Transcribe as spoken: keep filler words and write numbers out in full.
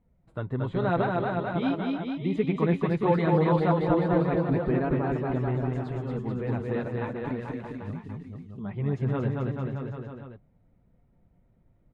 bastante emocionada y dice que con esta historia amorosa puede recuperar básicamente esa sueño de volver a ser actriz. Imagínense eso de